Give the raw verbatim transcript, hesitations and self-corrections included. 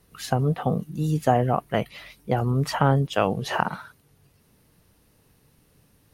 嬸同姨仔落嚟飲餐早茶